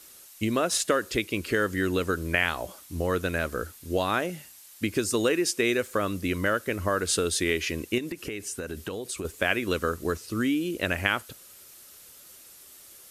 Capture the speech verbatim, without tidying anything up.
You must start taking care of your liver now more than ever. Why? Because the latest data from the American Heart Association indicates that adults with fatty liver were three and a half